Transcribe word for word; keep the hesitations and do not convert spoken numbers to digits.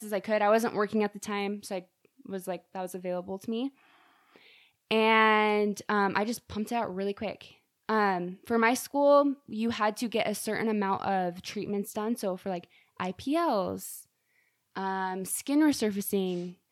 as I could. I wasn't working at the time, so I was like, that was available to me. And um, I just pumped it out really quick. Um, for my school, you had to get a certain amount of treatments done. So for like I P Ls, um, skin resurfacing,